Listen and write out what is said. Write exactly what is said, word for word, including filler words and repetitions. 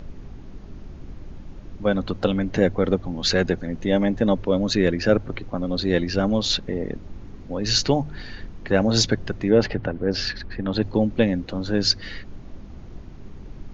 Bueno, totalmente de acuerdo con usted. Definitivamente no podemos idealizar porque cuando nos idealizamos, eh, como dices tú, creamos expectativas que tal vez si no se cumplen, entonces